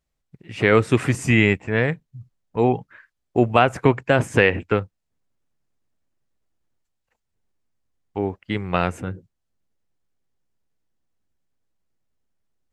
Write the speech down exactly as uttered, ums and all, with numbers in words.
Já é o suficiente, né? O, o básico que tá certo. Pô, que massa.